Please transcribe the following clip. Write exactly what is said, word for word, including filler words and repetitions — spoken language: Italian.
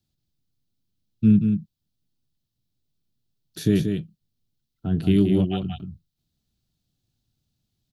Mm, sì, sì, anche io uguale.